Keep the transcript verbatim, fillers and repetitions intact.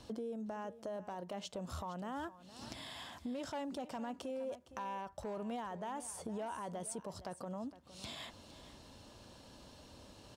بعد برگشتیم خانه. میخوایم که کمک قرمه عدس یا عدسی پخته کنم.